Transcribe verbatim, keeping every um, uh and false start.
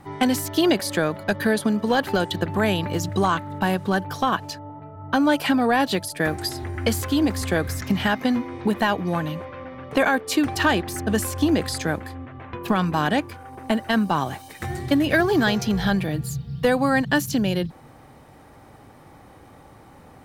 An ischemic stroke occurs when blood flow to the brain is blocked by a blood clot. Unlike hemorrhagic strokes, ischemic strokes can happen without warning. There are two types of ischemic stroke, thrombotic and embolic. In the early nineteen hundreds, there were an estimated